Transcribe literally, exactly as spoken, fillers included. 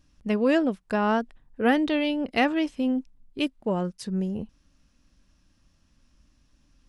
the will of God rendering everything equal to me.